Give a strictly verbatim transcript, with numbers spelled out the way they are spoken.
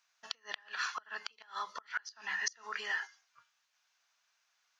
federal fue retirado por razones de seguridad.